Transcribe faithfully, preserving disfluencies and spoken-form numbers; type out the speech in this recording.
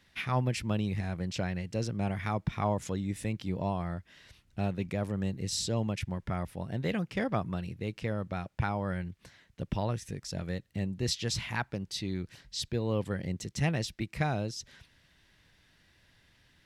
how much money you have in China. It doesn't matter how powerful you think you are. Uh, the government is so much more powerful, and they don't care about money. They care about power and the politics of it. And this just happened to spill over into tennis because